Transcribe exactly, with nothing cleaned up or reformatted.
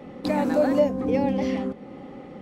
Gel böyle.